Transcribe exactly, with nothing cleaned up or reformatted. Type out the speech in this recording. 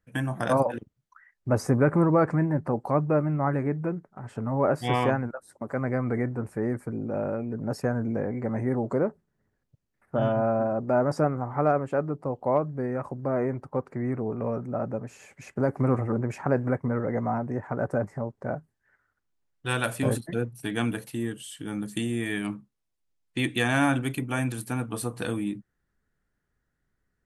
منه حلقات اه، حلوة. بس بلاك ميرور بقى كمان التوقعات بقى منه عالية جدا، عشان هو أسس اه. يعني نفسه مكانة جامدة جدا في ايه في ال- للناس يعني الجماهير وكده. مم. فبقى مثلا لو حلقة مش قد التوقعات بياخد بقى ايه انتقاد كبير، واللي هو لا ده مش مش بلاك ميرور، دي مش حلقة بلاك ميرور يا جماعة، دي حلقة تانية وبتاع. لا لا، في فاهمني؟ مسلسلات جامدة كتير جامدة في في يعني. أنا البيكي بلايندرز ده أنا اتبسطت قوي.